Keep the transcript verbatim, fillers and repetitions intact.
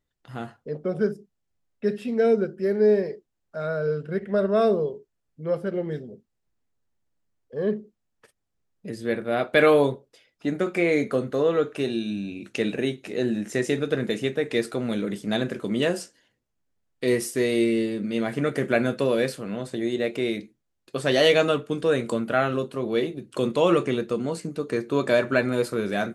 Ajá. Entonces, ¿qué chingados detiene al Rick malvado no hacer lo mismo? ¿Eh? Es verdad, pero siento que con todo lo que el, que el Rick, el C ciento treinta y siete, que es como el original, entre comillas, este, me imagino que planeó todo eso, ¿no? O sea, yo diría que, o sea, ya llegando al punto de encontrar al otro güey, con todo lo que le tomó, siento que tuvo que haber planeado eso desde antes.